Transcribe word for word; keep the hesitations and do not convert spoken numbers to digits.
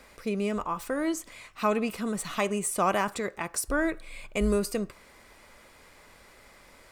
premium offers, how to become a highly sought after expert, and most importantly,